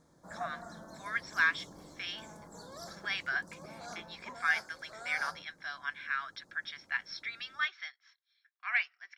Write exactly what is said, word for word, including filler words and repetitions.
com forward slash faith playbook, and you can find the links there and all the info on how to purchase that streaming license. All right, let's